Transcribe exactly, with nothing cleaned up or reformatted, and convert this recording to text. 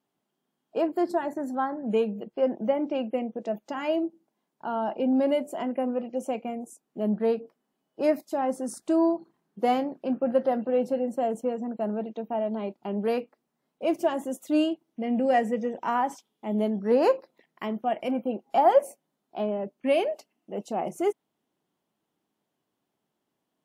If the choice is one, they then take the input of time uh, in minutes and convert it to seconds, then break. If choice is two, then input the temperature in Celsius and convert it to Fahrenheit and break. If choice is three, then do as it is asked and then break. And for anything else, uh, print the choices.